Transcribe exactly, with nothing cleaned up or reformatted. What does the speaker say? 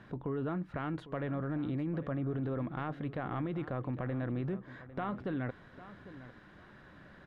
குழுதான் France படையினருடன் இணைந்து பணிபுரிந்து வரும் ஆப்பிரிக்கா அமைதி காக்கும் படையினர் மீது தாக்குதல் நட